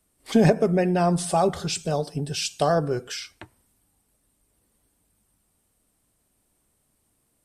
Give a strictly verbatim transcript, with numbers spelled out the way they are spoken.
Ze hebben mijn naam fout gespeld in de Starbucks.